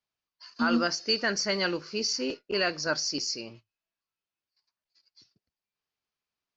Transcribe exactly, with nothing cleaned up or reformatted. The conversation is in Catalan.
El vestit ensenya l'ofici i l'exercici.